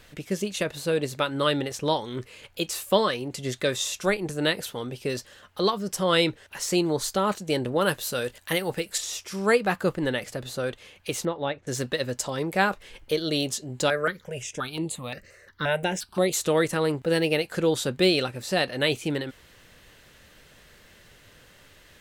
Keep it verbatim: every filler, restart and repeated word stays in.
Because each episode is about nine minutes long, it's fine to just go straight into the next one, because a lot of the time a scene will start at the end of one episode and it will pick straight back up in the next episode. It's not like there's a bit of a time gap. It leads directly straight into it. And that's great storytelling, but then again, it could also be, like I've said, an eighty minute